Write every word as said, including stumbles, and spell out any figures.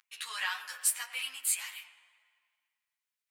Il tuo round sta per iniziare.